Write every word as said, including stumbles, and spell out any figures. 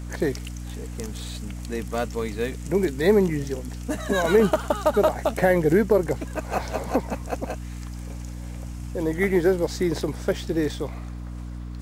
Craig. Check him, the bad boys out. Don't get them in New Zealand. You know what I mean? Got a kangaroo burger. And the good news is we're seeing some fish today, so